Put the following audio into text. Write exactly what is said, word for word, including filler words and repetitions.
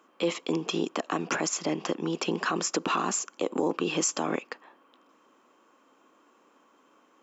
If indeed the unprecedented meeting comes to pass, it will be historic.